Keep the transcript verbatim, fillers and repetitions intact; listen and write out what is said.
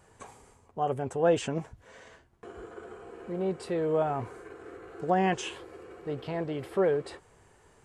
a lot of ventilation. We need to uh, blanch the candied fruit.